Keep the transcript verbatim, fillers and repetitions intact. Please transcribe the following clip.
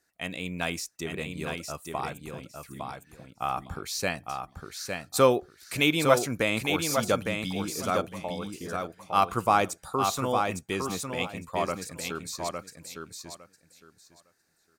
and a nice dividend a yield nice of five yield of five uh, percent. Uh, percent. So Canadian so Western Bank, Canadian or C W B, as I will call it here, uh, uh, provides personal uh, provides and business banking products and services. Products and services.